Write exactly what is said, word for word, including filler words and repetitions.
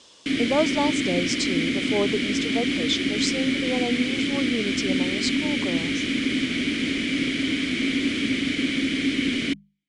In those last days, too, before the Easter vacation, there seemed to be an unusual unity among the schoolgirls.